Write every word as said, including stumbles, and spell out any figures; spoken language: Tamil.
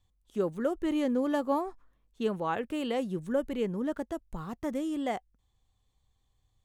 எவ்ளோ பெரிய நூலகம்! என் வாழ்க்கைல இவ்ளோ பெரிய நூலகத்த பாத்ததே இல்ல.